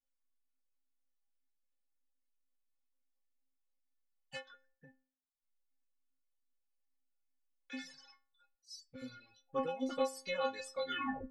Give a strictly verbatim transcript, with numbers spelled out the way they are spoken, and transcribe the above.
子供とか好きなんですかね。